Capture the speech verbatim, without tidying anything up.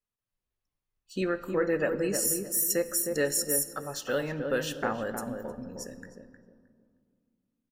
He recorded at least six discs of Australian bush ballads and folk music.